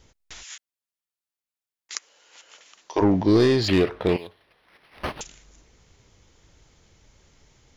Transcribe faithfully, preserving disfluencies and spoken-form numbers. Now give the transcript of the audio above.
круглое зеркало